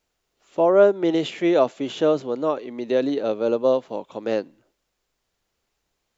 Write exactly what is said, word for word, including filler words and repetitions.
foreign ministry officials were not immediately available for comment